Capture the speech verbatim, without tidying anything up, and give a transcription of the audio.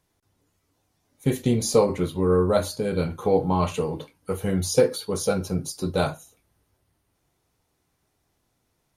Fifteen soldiers were arrested and court-martialed, of whom six were sentenced to death.